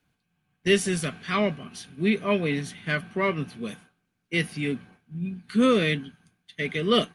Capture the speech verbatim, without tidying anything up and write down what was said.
This is a power box we always have problems with. If you could take a look.